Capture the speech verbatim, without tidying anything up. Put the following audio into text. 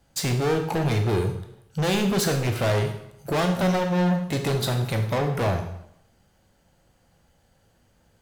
जेबो खमैबो नै बोसोरनिफ्राय गुवांतानामो डिटेनशन केम्पआव दं।